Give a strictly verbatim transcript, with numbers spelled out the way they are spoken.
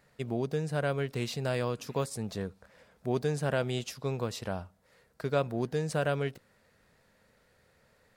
모든 사람을 대신하여 죽었은즉 모든 사람이 죽은 것이라. 그가 모든 사람을